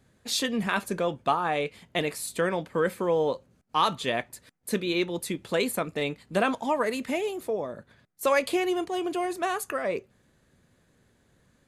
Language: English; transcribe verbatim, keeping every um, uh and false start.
shouldn't have to go buy an external peripheral object to be able to play something that I'm already paying for. So I can't even play Majora's Mask right.